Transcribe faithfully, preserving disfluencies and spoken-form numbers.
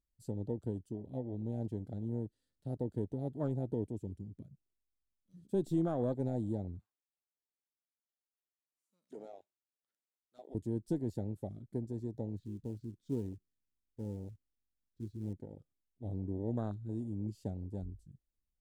什么都可以做啊，我没安全感，因为他都可以对他，万一他都有做什么怎么办？所以起码我要跟他一样，有没有？那我觉得这个想法跟这些东西都是最呃，就是那个网罗嘛，还是影响这样子。